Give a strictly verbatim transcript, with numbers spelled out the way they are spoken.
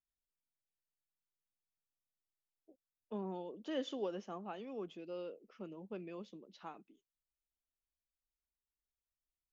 嗯，这也是我的想法，因为我觉得可能会没有什么差别。